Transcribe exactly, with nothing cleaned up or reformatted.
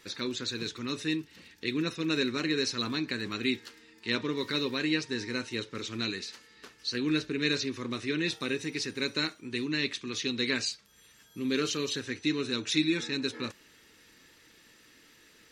Las causas se desconocen en una zona del barrio de Salamanca de Madrid, que ha provocado varias desgracias personales. Según las primeras informaciones, parece que se trata de una explosión de gas. Numerosos efectivos de auxilio se han desplazado.